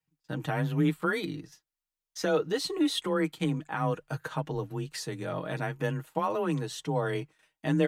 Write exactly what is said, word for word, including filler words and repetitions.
Sometimes we freeze. So this news story came out a couple of weeks ago, and I've been following the story, and there